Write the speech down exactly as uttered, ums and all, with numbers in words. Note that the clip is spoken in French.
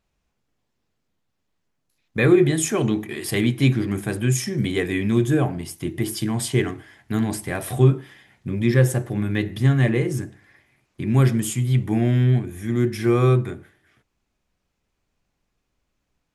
Ben oui, bien sûr, donc euh, ça a évité que je me fasse dessus, mais il y avait une odeur, mais c'était pestilentiel, hein. Non, non, c'était affreux. Donc déjà ça pour me mettre bien à l'aise. Et moi je me suis dit, bon, vu le job,